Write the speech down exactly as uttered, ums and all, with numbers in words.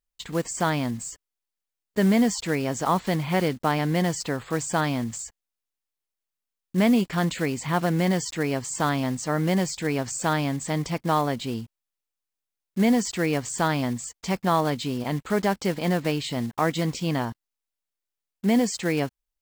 with science. The ministry is often headed by a Minister for Science. Many countries have a Ministry of Science or Ministry of Science and Technology. Ministry of Science, Technology and Productive Innovation, Argentina. Ministry of